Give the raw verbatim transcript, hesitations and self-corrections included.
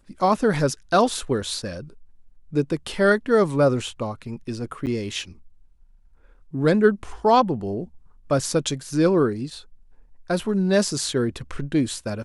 The author has elsewhere said that the character of Leatherstocking is a creation, rendered probable by such auxiliaries as were necessary to produce that